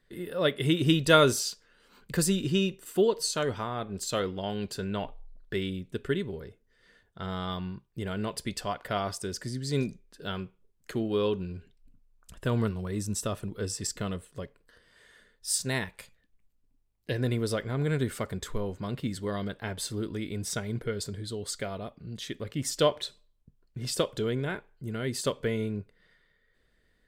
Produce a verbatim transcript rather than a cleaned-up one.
like he he does, because he he fought so hard and so long to not be the pretty boy, um, you know, not to be typecast as, because he was in um, Cool World and Thelma and Louise and stuff, and as this kind of like snack. And then he was like, no, I'm going to do fucking twelve Monkeys where I'm an absolutely insane person who's all scarred up and shit. Like he stopped, he stopped doing that. You know, he stopped being